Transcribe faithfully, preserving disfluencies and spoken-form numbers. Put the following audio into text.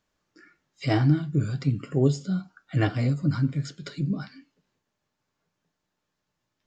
Ferner gehört dem Kloster eine Reihe von Handwerksbetrieben an.